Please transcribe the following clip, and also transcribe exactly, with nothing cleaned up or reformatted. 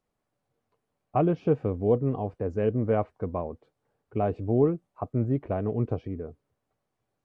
Alle Schiffe wurden auf derselben Werft gebaut, gleichwohl hatten sie kleine Unterschiede.